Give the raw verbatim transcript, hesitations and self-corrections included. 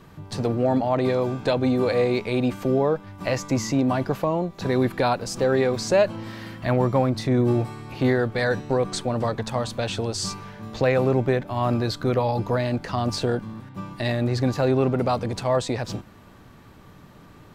To the Warm Audio W A eighty-four S D C microphone. Today we've got a stereo set, and we're going to hear Barrett Brooks, one of our guitar specialists, play a little bit on this Goodall Grand Concert, and he's going to tell you a little bit about the guitar so you have some